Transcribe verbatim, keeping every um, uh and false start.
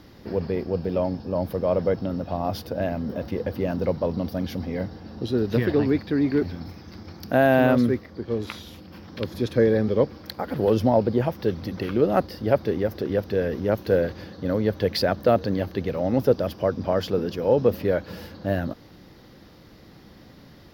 would be would be long long forgot about in the past. Um, if you if you ended up building on things from here. Was it a difficult yeah, week to regroup? Um, last week because of just how it ended up. It was mal, but you have to deal with that. You have to, you have to, you have to, you have to, you know, you have to accept that, and you have to get on with it. That's part and parcel of the job. If you're, um,